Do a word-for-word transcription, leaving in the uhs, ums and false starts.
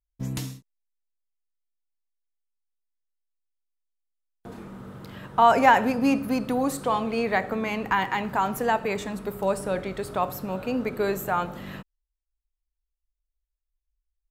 Uh, yeah, we, we, we do strongly recommend and, and counsel our patients before surgery to stop smoking, because um,